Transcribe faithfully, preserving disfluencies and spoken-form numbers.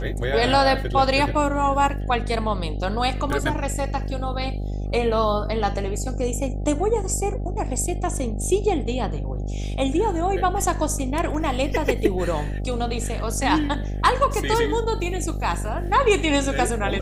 Voy a lo de podrías probar cualquier momento. No es como esas recetas que uno ve en, lo, en la televisión que dicen, te voy a hacer una receta sencilla el día de hoy. El día de hoy vamos a cocinar una aleta de tiburón. Que uno dice, o sea, algo que sí, todo sí. el mundo tiene en su casa. Nadie tiene en su sí. casa una aleta.